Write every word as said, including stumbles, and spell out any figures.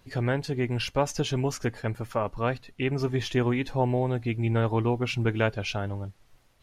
Medikamente gegen spastische Muskelkrämpfe verabreicht, ebenso wie Steroidhormone gegen die neurologischen Begleiterscheinungen.